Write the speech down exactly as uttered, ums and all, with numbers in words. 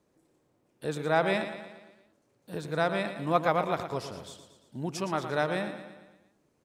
Es grave, es grave no acabar las cosas. Mucho más grave